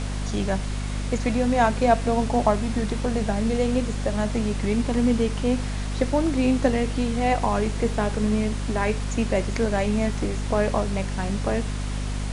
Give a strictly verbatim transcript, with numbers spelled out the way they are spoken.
देखिएगा। इस वीडियो में आके आप लोगों को और भी ब्यूटीफुल डिज़ाइन मिलेंगे। जिस तरह से ये ग्रीन कलर में देखें, शिफॉन ग्रीन कलर की है और इसके साथ उन्होंने लाइट सी पैचेस लगाई हैं स्लीव्स पर और नेक लाइन पर।